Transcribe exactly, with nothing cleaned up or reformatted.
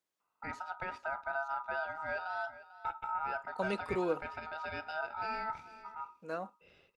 Come crua. Não?